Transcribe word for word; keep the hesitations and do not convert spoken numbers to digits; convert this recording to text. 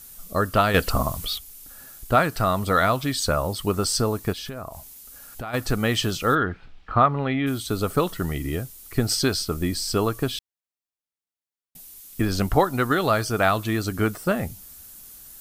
are diatoms. Diatoms are algae cells with a silica shell. Diatomaceous earth, commonly used as a filter media, consists of these silica shells. It is important to realize that algae is a good thing.